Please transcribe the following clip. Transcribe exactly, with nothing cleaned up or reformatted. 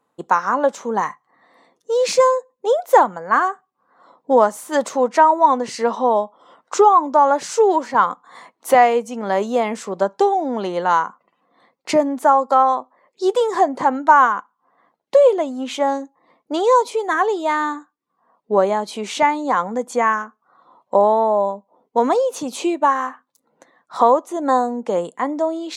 拔了出来。医生，您怎么啦？我四处张望的时候，撞到了树上，栽进了鼹鼠的洞里了。真糟糕，一定很疼吧？对了，医生，您要去哪里呀？我要去山羊的家。哦，我们一起去吧。猴子们给安东医